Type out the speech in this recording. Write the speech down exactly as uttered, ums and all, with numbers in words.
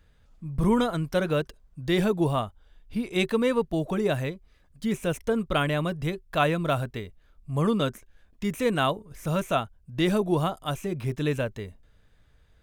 भ्रूण अंतर्गत देहगुहा ही एकमेव पोकळी आहे जी सस्तन प्राण्यामध्ये कायम राहते, म्हणूनच तिचे नाव सहसा देहगुहा असे घेतले जाते.